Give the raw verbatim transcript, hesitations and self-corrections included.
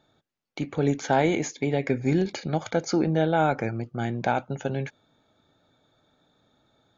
Die Polizei ist weder gewillt noch dazu in der Lage, mit meinen Daten vernünftig